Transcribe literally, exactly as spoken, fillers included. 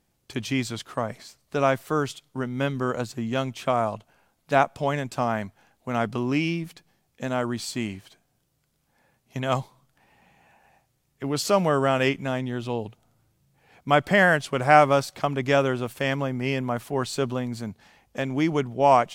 to Jesus Christ, that I first remember as a young child, that point in time when I believed and I received. You know, it was somewhere around eight, nine years old. My parents would have us come together as a family, me and my four siblings, and, and we would watch